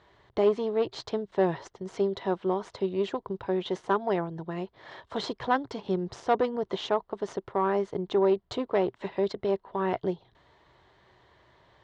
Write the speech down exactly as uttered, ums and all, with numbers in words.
Daisy reached him first and seemed to have lost her usual composure somewhere on the way, for she clung to him, sobbing with the shock of a surprise and joy too great for her to bear quietly.